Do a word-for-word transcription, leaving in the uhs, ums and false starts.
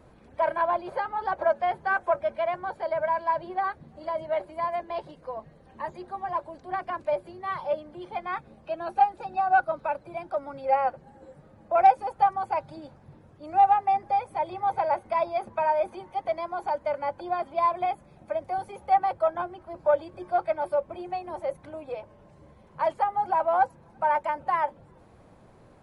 Carnavalizamos la protesta porque queremos celebrar la vida y la diversidad de México, así como la cultura campesina e indígena que nos ha enseñado a compartir en comunidad. Por eso estamos aquí y nuevamente salimos a las calles para decir que tenemos alternativas viables frente a un sistema económico y político que nos oprime y nos excluye. Alzamos la voz para cantar